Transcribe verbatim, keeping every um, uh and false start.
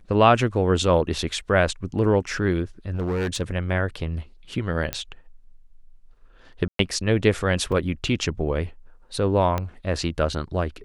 The logical result is expressed with literal truth in the words of an American humorist. It makes no difference what you teach a boy, so long as he doesn't like it.